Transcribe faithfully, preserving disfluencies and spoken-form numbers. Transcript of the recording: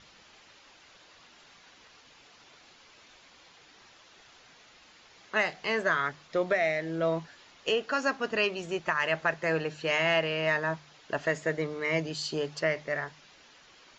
Eh, esatto, bello. E cosa potrei visitare a parte le fiere, alla, la festa dei medici, eccetera?